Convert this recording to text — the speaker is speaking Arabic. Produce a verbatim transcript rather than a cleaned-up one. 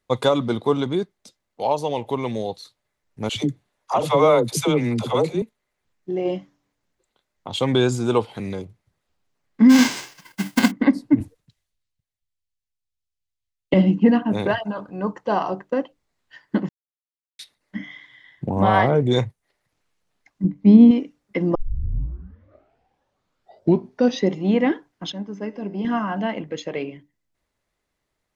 وكلب لكل بيت وعظمة لكل مواطن. ماشي. عارفة عارفة بقى بقى كسب كسب الانتخابات الانتخابات ليه؟ ليه؟ عشان بيهز ديله بحنية. يعني كده يعني حاساها ن- نكتة أكتر. ما ما علينا. عادي يعني. في القطة شريرة عشان تسيطر بيها على البشرية.